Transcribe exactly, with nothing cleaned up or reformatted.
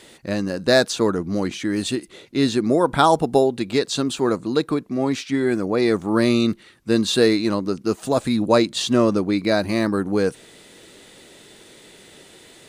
and that sort of moisture. Is it is it more palpable to get some sort of liquid moisture in the way of rain than, say, you know, the, the fluffy white snow that we got hammered with?